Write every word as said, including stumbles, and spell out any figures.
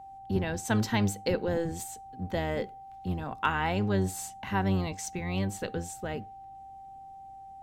you know, sometimes it was that, you know, I was having an experience that was like